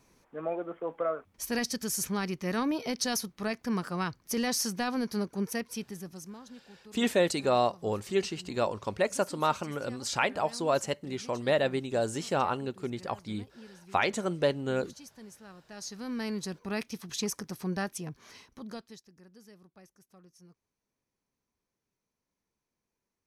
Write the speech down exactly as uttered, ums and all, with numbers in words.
не могат да се оправят. Срещата с младите роми е част от проекта Махала, целящ създаването на концепциите за възможни културни... Vielfältiger und vielschichtiger und komplexer zu machen. Es scheint auch so, als hätten die schon mehr oder weniger sicher angekündigt, auch die weiteren Bände. Станислава Ташева, менеджер проекти в Общинската фондация, подготвяща града за европейска столица на